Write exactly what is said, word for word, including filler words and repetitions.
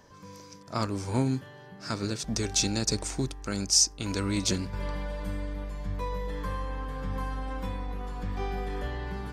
all of whom have left their genetic footprints in the region.